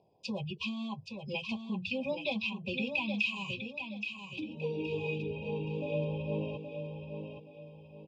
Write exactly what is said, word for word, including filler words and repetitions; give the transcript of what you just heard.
สวัสดีภาพและขอบคุณที่ร่วมเดินทางไปด้วยกันค่ะ